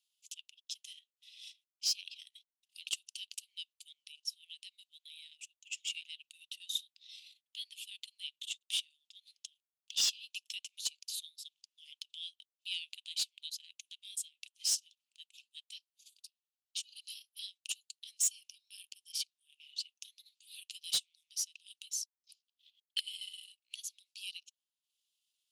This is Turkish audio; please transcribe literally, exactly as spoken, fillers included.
Tabii ki de şey yani böyle çok taktığım da bir konu değil. Sonra deme bana ya çok küçük şeyleri büyütüyorsun. Ben de farkındayım küçük bir şey olduğunu da. Bir şey dikkatimi çekti son zamanlarda. Bir arkadaşımın özellikle de bazı arkadaşlarım da diyeyim hadi. Şöyle yani çok en sevdiğim bir arkadaşım var gerçekten ama bu arkadaşımla mesela biz ee, ne zaman bir yere